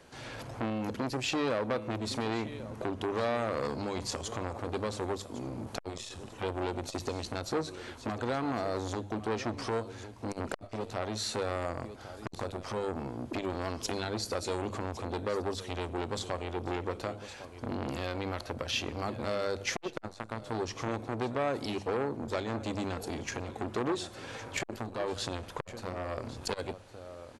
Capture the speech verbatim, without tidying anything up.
პრინციპში ალბათ ნებისმიერი კულტურა მოიცავს ქონაქმედებას როგორც თავის რეგულებით სისტემის ნაწილს, მაგრამ ზოგ კულტურაში უფრო კაფეოთ არის ვთქვათ უფრო პირველ წინ არის დაწეული ქონაქმედება როგორც ღირებულება სხვა ღირებულებათა მიმართებაში. ჩვენთან საქართველოში ქონაქმედება იყო ძალიან დიდი ნაწილი ჩვენი კულტურის, ჩვენთან გავიხსენებთ ვთქვათ წერაკით